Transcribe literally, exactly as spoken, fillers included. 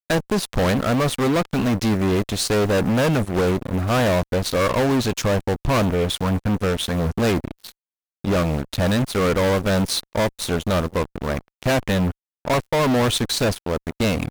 At this point, I must reluctantly deviate to say that men of weight and high office are always a trifle ponderous when conversing with ladies. Young lieutenants, or at all events, officers not above the rank of captain, are far more successful at the game.